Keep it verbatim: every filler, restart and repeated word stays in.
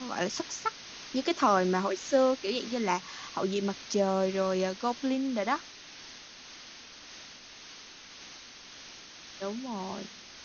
gọi là xuất sắc như cái thời mà hồi xưa, kiểu dạng như là Hậu Duệ Mặt Trời rồi uh, Goblin rồi đó. Đúng rồi.